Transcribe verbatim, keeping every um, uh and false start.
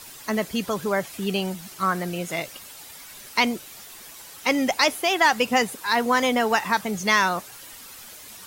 and the people who are feeding on the music. And and I say that because I want to know what happens now.